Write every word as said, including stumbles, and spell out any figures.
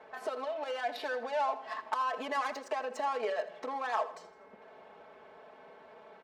Absolutely, I sure will. Uh, you know, I just got to tell you, throughout